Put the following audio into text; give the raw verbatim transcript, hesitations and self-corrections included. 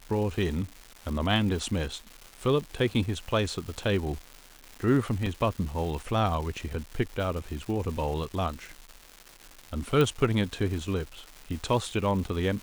brought in and the man dismissed, Philip, taking his place at the table, drew from his buttonhole a flower which he had picked out of his water bowl at lunch, and first putting it to his lips, he tossed it on to the empty